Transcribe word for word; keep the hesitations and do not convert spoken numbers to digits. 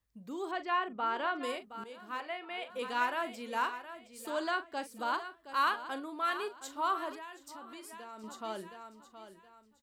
दू हजार बारह मे मेघालय मे एगारह जिला, सोलह कस्बा आ अनुमानित छओ हजार छब्बीस गाम छल।